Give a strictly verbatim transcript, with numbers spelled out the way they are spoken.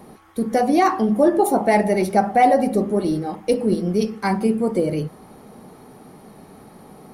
Tuttavia un colpo fa perdere il cappello di Topolino e quindi anche i poteri.